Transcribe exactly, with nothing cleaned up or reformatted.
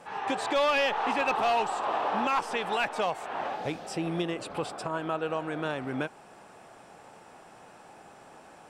Could score here, he's in the post. Massive let-off. eighteen minutes plus time added on remain. Remember